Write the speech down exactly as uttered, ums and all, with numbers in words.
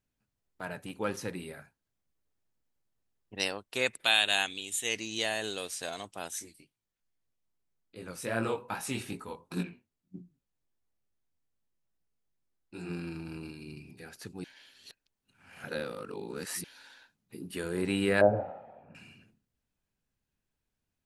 Para ti, ¿cuál sería? Creo que para mí sería el Océano Pacífico. El Océano Pacífico. Mm, yo estoy muy... Yo diría